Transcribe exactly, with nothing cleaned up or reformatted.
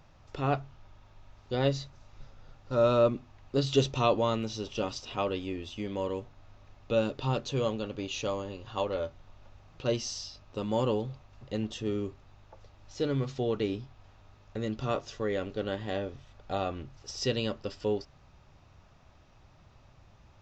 part, guys. Um, this is just part one. This is just how to use UModel. But part two, I'm going to be showing how to place the model into Cinema four D. And then part three, I'm going to have um, setting up the full